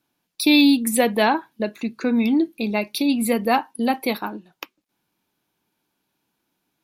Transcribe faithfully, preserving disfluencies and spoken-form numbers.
Queixada la plus commune est la queixada latérale.